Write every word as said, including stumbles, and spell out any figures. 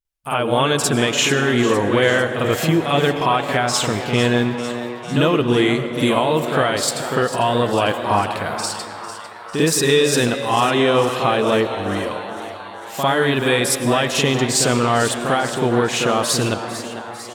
I wanted to make sure you are aware of a few other podcasts from Canon, notably the All of Christ for All of Life podcast. This is an audio highlight reel. Fiery debates, life-changing seminars, practical workshops, and the